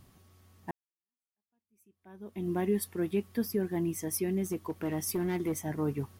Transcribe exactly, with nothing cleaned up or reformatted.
Además ha participado en varios proyectos y organizaciones de cooperación al desarrollo.